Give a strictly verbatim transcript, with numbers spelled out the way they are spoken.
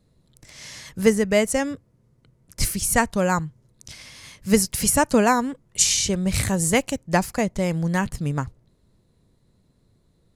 וזה בעצם תפיסת עולם. וזו תפיסת עולם שמחזקת דווקא את האמונה התמימה.